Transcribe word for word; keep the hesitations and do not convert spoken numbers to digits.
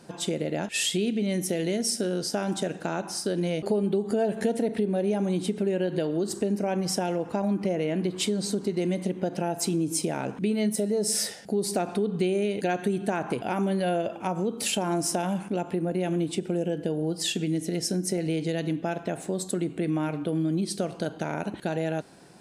cererea și, bineînțeles, s-a încercat să ne conducă către primăria municipiului Rădăuț pentru a ni se aloca un teren de cinci sute de metri pătrați inițial. Bineînțeles, cu statut de gratuitate. Am uh, avut șansa la primăria municipiului Rădăuț și, bineînțeles, înțelegerea din partea fostului primar, domnul Nistor Tătar, care era